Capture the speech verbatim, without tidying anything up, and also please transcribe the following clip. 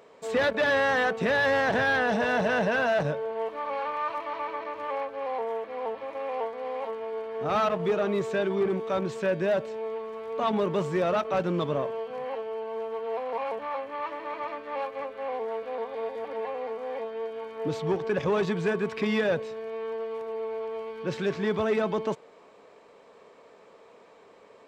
ساداتي ها ربي راني سالوين مقام السادات طامر بالزيارة قاد النبرة مسبوقة الحواجب زادت كيات رسلت لي برية بطس